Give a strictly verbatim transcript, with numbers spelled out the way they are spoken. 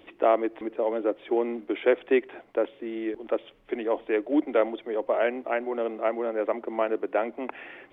damit mit der Organisation beschäftigt, dass sie, und das finde ich auch sehr gut, und da muss ich mich auch bei allen Einwohnerinnen und Einwohnern der Samtgemeinde bedanken,